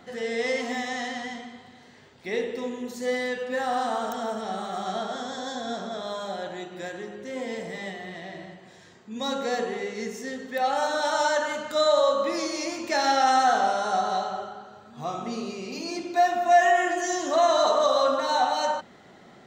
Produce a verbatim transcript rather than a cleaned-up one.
हैं कि तुमसे प्यार करते हैं, मगर इस प्यार को भी क्या हम ही पे फर्ज हो